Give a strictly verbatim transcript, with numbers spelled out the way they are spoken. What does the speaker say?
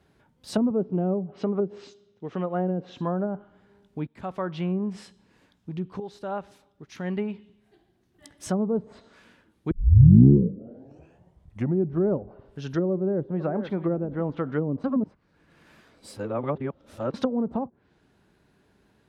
Some of us know, some of us, we're from Atlanta, Smyrna. We cuff our jeans. We do cool stuff. We're trendy. Some of us, we... Give me a drill. There's a drill over there. Somebody's like, I'm just going to grab that drill and start drilling. Some of us said, I got you. I just don't want to talk.